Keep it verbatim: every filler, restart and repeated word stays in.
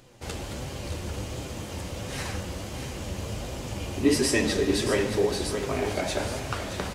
This essentially just reinforces the plan fascia.